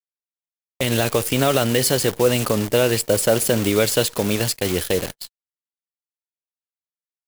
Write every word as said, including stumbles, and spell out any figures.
En la cocina holandesa se puede encontrar esta salsa en diversas comidas callejeras.